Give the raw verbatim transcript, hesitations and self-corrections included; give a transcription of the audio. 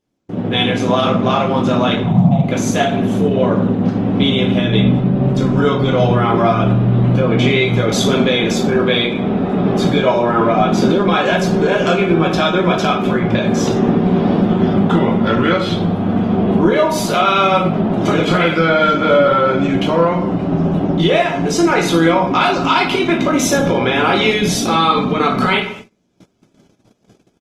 Man, there's a lot of, lot of ones I like. Like a seven four, medium heavy. It's a real good all-around rod. Throw a jig, throw a swim bait, a spinnerbait. It's a good all-around rod. So they're my, that's, that, I'll give you my top, they're my top three picks. Cool. And reels? Reels? Um, Have you tried the, the new Toro? Yeah, it's a nice reel. I, I keep it pretty simple, man. I use, um, when I'm cranking,